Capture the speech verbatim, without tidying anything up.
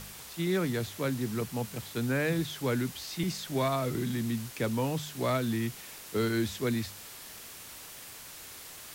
Il y a soit le développement personnel, soit le psy, soit euh, les médicaments, soit les, euh, soit les